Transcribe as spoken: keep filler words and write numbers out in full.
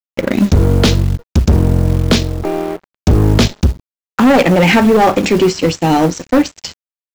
All right, I'm going to have you all introduce yourselves first.